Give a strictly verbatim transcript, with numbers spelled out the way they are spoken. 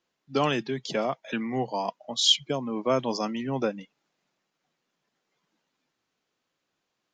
Dans les deux cas, elle mourra en supernova dans un million d'années.